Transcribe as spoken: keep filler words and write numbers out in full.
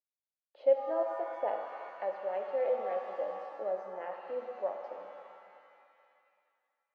Chibnall's success as writer-in-residence was Matthew Broughton.